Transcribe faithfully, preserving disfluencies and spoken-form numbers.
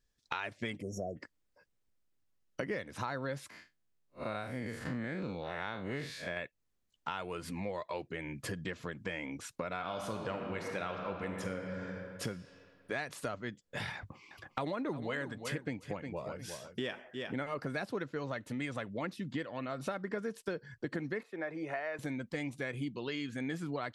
I think is like, again, it's high risk. That I was more open to different things, but I also don't wish that I was open to to that stuff. It. I wonder, I wonder where the where tipping, tipping point, was. point was. Yeah, yeah. You know, because that's what it feels like to me. Is like once you get on the other side, because it's the the conviction that he has and the things that he believes, and this is what I